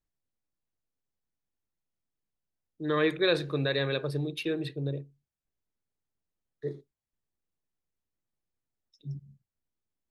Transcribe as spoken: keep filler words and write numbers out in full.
No, yo creo que la secundaria, me la pasé muy chido en mi secundaria. Sí.